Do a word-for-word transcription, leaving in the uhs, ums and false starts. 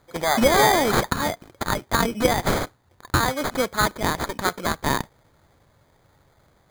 Yes, yes, I, I, I, yes. I listened to a podcast that talked about that.